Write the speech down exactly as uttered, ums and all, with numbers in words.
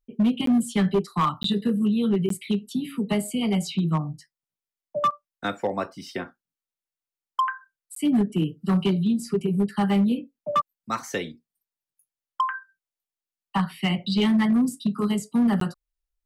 Mécanicien P trois. Je peux vous lire le descriptif ou passer à la suivante. Informaticien. C'est noté. Dans quelle ville souhaitez-vous travailler? Marseille. Parfait. J'ai une annonce qui correspond à votre